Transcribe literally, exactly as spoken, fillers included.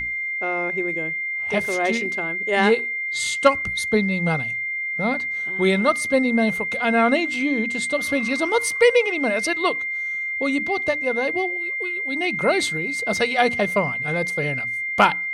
Oh, here we go. Declaration to, time. Yeah. yeah. Stop spending money, right? Uh, we are not spending money for... And I need you to stop spending. She goes, I'm not spending any money. I said, look, well, you bought that the other day. Well, we, we, we need groceries. I say, yeah, okay, fine. No, that's fair enough. But